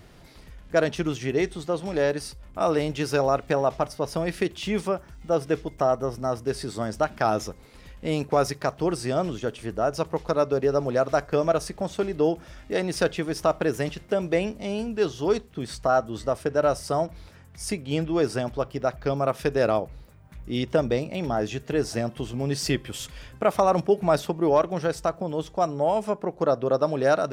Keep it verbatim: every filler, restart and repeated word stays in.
Garantir os direitos das mulheres, além de zelar pela participação efetiva das deputadas nas decisões da Casa. Em quase quatorze anos de atividades, a Procuradoria da Mulher da Câmara se consolidou e a iniciativa está presente também em dezoito estados da Federação, seguindo o exemplo aqui da Câmara Federal, e também em mais de trezentos municípios. Para falar um pouco mais sobre o órgão, já está conosco a nova Procuradora da Mulher, a